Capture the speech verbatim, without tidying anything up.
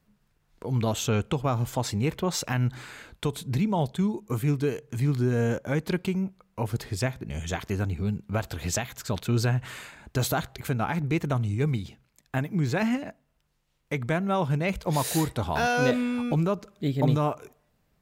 omdat ze toch wel gefascineerd was. En tot driemaal toe viel de, viel de uitdrukking, of het gezegd, nee, gezegd is dat niet gewoon, werd er gezegd, ik zal het zo zeggen, dat is echt, ik vind dat echt beter dan yummy. En ik moet zeggen, ik ben wel geneigd om akkoord te gaan. Um, nee. Omdat, omdat